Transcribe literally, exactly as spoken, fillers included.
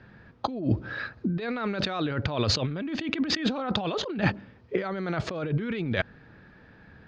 Ko, det namnet jag aldrig hört talas om, men du fick ju precis höra talas om det. Jag menar före du ringde.